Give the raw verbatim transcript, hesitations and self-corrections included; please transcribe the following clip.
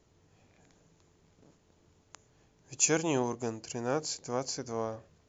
вечерний ургант тринадцать двадцать два